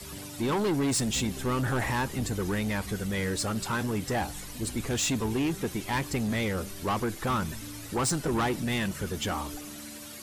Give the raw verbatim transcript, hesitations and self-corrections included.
The only reason she'd thrown her hat into the ring after the mayor's untimely death was because she believed that the acting mayor, Robert Gunn, wasn't the right man for the job.